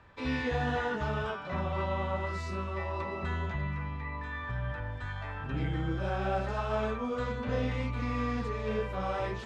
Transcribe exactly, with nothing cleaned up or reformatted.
be an apostle, knew that I would make it if I